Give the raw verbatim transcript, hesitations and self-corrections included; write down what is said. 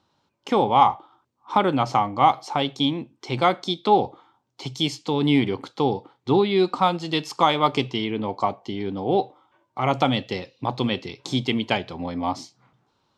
今日は春菜さんが最近手書きとテキスト入力とどういう感じで使い分けているのかっていうのを改めてまとめて聞いてみたいと思います。